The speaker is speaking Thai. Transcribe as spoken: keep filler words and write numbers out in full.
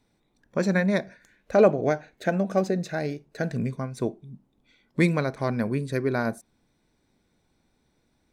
เพราะฉะนั้นเนี่ยถ้าเราบอกว่าฉันต้องเข้าเส้นชัยฉันถึงมีความสุขวิ่งมาราธอนเนี่ยวิ่งใช้เวลา